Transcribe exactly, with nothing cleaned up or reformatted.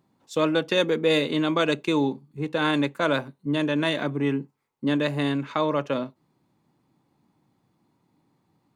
soldateɓe ɓe ina mbaɗa kewu hitande kala ñande nayi avril ñande hen hawrata